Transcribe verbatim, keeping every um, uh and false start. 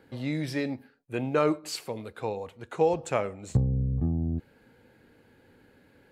using the notes from the chord, the chord tones.